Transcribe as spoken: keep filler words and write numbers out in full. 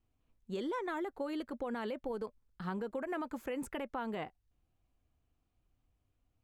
எல்லா நாளும் கோயிலுக்கு போனாலே போதும், அங்க கூட நமக்கு ஃப்ரெண்ட்ஸ் கிடைப்பாங்க.